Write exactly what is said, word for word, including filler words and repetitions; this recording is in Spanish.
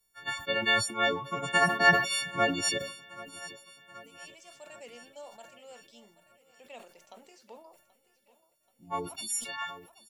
¿De qué iglesia fue reverendo Martin Luther King? Creo que era protestante, supongo.